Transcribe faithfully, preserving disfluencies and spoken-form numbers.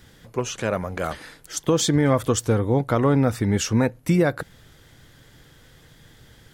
Προς Σκαραμαγκά. Στο σημείο αυτό, Στέργο, καλό είναι να θυμίσουμε τι ακριβώς